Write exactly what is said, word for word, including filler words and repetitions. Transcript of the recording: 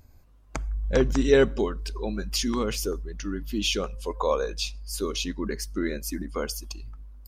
At the airport, Omen threw herself into revision for college, so she could experience university.